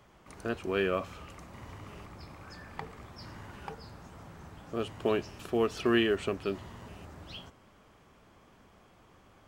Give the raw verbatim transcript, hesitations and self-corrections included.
That's way off. That was point four three or something.